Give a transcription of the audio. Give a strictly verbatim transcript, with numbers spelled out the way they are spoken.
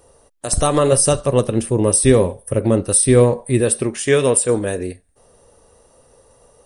Està amenaçat per la transformació, fragmentació i destrucció del seu medi.